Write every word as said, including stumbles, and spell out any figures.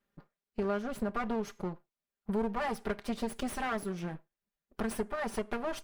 и ложусь на подушку, вырубаясь практически сразу же, просыпаясь от того, что